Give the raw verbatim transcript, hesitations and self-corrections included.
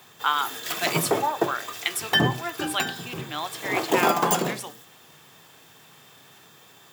Um, but it's Fort Worth, and so Fort Worth is like a huge military town. There's a